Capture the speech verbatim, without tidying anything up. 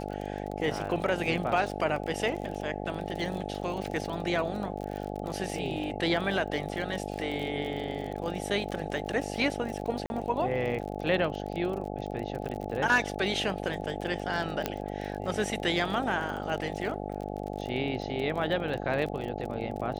Que si compras Game Pass para P C, exactamente, tienes muchos juegos que son día uno. No sé si te llame la atención este Odyssey treinta y tres. ¿Sí es Odyssey? ¿Cómo se llama el juego? Eh, Clair Obscur Expedition treinta y tres. Ah, Expedition treinta y tres, ándale. No sé si te llama la, la atención. Sí, sí, Emma ya me lo descargué porque yo tengo el Game Pass